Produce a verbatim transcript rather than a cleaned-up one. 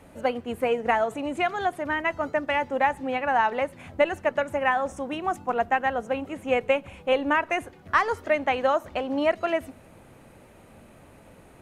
veintiséis grados. Iniciamos la semana con temperaturas muy agradables. De los catorce grados subimos por la tarde a los veintisiete, el martes a los treinta y dos, el miércoles